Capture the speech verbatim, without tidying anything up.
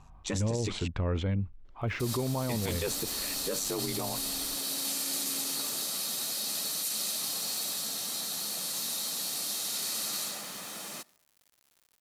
Just no, to said Tarzan. I shall go my own way. Just, just so we don't.